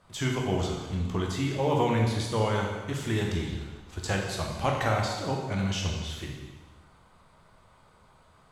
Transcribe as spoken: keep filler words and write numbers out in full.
Tyveroset, en politi-overvågningshistorie i flere dele, fortalt som podcast og animationsfilm.